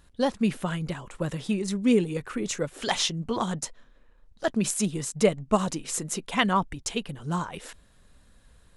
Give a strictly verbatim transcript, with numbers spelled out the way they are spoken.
Let me find out whether he is really a creature of flesh and blood. Let me see his dead body, since he cannot be taken alive."